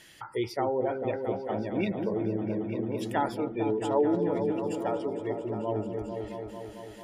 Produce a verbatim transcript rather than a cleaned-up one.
esa hora de acompañamiento, en algunos casos de dos a uno, en otros casos de uno a uno.